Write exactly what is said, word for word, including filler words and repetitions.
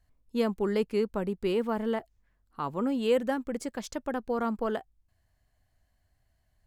என் புள்ளைக்கு படிப்பே வரல, அவனும் ஏர் தான் பிடிச்சு கஷ்டப்பட போறான் போல.